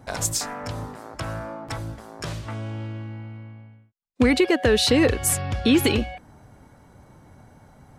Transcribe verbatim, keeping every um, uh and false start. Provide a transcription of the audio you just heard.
Where'd you get those shoes? Easy.